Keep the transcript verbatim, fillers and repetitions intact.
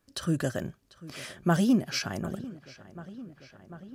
Trügerin. Marienerscheinungen.